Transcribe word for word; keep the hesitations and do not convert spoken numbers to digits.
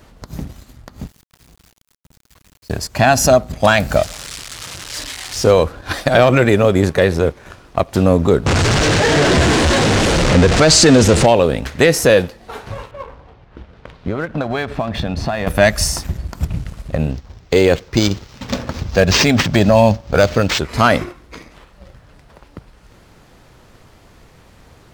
It says Casablanca. So I already know these guys are up to no good. And the question is the following. They said, you've written the wave function psi of x and a of p, that there seems to be no reference to time.